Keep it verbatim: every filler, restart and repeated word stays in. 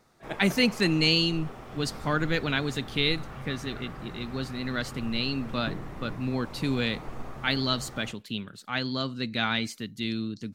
I think the name was part of it when I was a kid because it, it, it was an interesting name, but but more to it, I love special teamers. I love the guys that do the